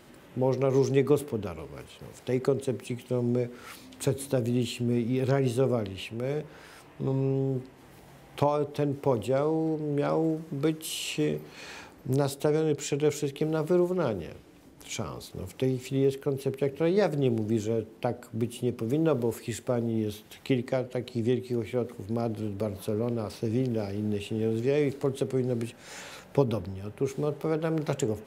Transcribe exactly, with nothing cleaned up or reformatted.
można różnie gospodarować. No, w tej koncepcji, którą my przedstawiliśmy i realizowaliśmy, to ten podział miał być nastawiony przede wszystkim na wyrównanie szans. No, w tej chwili jest koncepcja, która jawnie mówi, że tak być nie powinno, bo w Hiszpanii jest kilka takich wielkich ośrodków, Madryt, Barcelona, Sewilla, inne się nie rozwijają i w Polsce powinno być podobnie. Otóż my odpowiadamy, dlaczego w